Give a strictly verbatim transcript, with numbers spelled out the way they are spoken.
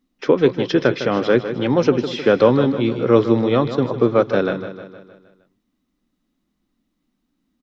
Człowiek nie czyta książek, nie może być świadomym i rozumującym obywatelem.